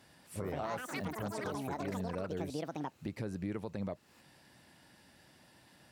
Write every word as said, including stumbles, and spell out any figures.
for yeah. us and principles for dealing with others. Because the beautiful thing about because the beautiful thing about